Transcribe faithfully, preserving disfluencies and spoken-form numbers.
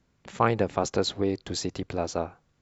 find the fastest way to City Plaza